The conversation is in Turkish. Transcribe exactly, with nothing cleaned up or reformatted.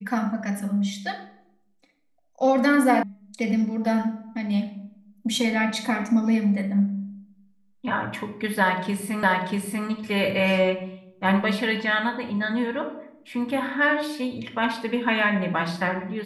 kampa katılmıştım. Oradan zaten dedim buradan hani bir şeyler çıkartmalıyım dedim. Ya çok güzel, kesinlikle, kesinlikle e, yani başaracağına da inanıyorum. Çünkü her şey ilk başta bir hayalle başlar biliyorsun.